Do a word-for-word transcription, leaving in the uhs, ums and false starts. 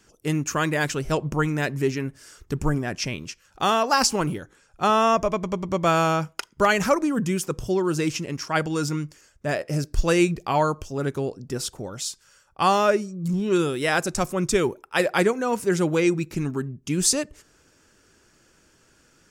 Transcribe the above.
in trying to actually help bring that vision, to bring that change. Uh, last one here. Uh, ba, ba, ba, ba, ba, ba. Brian, how do we reduce the polarization and tribalism that has plagued our political discourse? Uh, yeah, it's a tough one too. I, I don't know if there's a way we can reduce it.